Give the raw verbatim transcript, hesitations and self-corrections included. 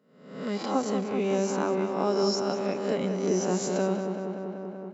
My thoughts and prayers are with all those affected in the disaster.